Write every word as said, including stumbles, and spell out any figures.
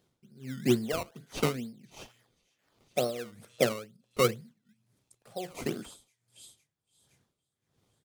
the rapid change of, of, of cultures